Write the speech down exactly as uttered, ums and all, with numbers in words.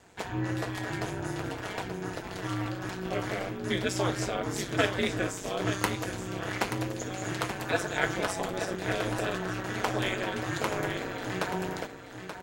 Okay. Dude, this song sucks. I hate this song. I hate this song. As an actual song, it's okay, but playing it, boring.